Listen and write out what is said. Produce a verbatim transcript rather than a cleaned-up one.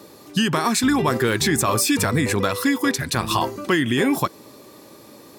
一百二十六万个制造虚假内容的黑灰产账号被连环。